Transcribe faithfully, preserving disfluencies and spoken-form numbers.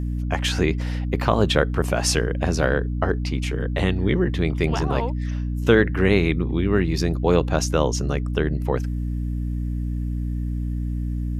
actually a college art professor as our art teacher, and we were doing things wow. in like third grade. We were using oil pastels in like third and fourth.